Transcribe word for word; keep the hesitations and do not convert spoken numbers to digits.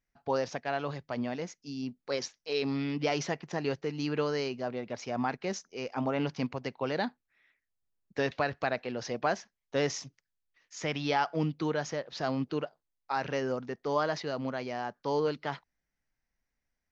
poder sacar a los españoles y pues em, de ahí sa- salió este libro de Gabriel García Márquez, eh, Amor en los tiempos de cólera. Entonces, para, para que lo sepas, entonces sería un tour, hacer, o sea, un tour alrededor de toda la ciudad murallada, todo el casco